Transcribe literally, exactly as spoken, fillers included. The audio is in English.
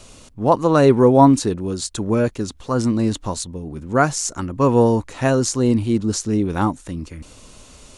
What the labourer wanted was to work as pleasantly as possible, with rests and above all, carelessly and heedlessly without thinking.